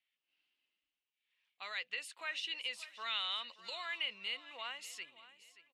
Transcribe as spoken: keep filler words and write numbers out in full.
All right, this question is from Lauren in N Y C.